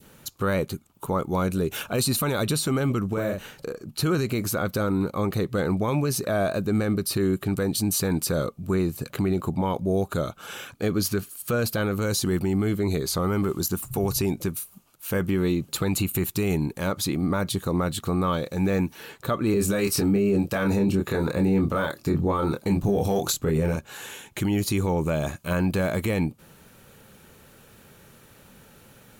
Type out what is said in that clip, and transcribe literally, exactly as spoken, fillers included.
spread quite widely. Actually, it's funny, I just remembered where uh, two of the gigs that I've done on Cape Breton, one was uh, at the Member two Convention Centre with a comedian called Mark Walker. It was the first anniversary of me moving here, so I remember it was the fourteenth of February twenty fifteen, absolutely magical, magical night. And then a couple of years later, me and Dan Hendricken and Ian Black did one in Port Hawkesbury in a community hall there. And uh, again,